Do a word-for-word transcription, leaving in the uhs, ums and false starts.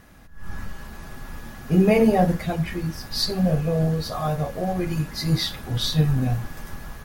In many other countries, similar laws either already exist or soon will.